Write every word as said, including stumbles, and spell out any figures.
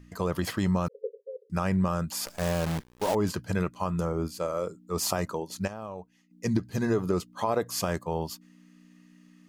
every three months, nine months, and we're always dependent upon those uh, those cycles. Now, independent of those product cycles,